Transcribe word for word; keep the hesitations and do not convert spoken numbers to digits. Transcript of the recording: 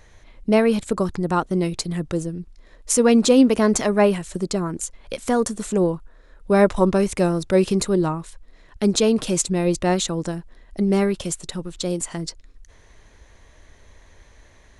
Mary had forgotten about the note in her bosom, so when Jane began to array her for the dance, it fell to the floor, whereupon both girls broke into a laugh, and Jane kissed Mary's bare shoulder, and Mary kissed the top of Jane's head.